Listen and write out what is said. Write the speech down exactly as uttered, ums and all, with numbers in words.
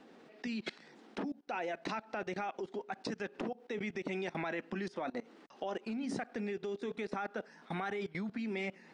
थूकता या थाकता देखा, उसको अच्छे से ठोकते भी देखेंगे हमारे पुलिस वाले। और इन्हीं सख्त निर्देशों के साथ हमारे यूपी में